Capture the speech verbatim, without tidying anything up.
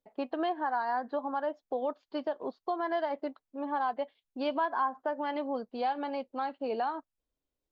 Racket में हराया, जो हमारा स्पोर्ट्स टीचर, उसको मैंने रैकेट में हरा दिया। ये बात आज तक मैंने भूलती यार, मैंने इतना खेला।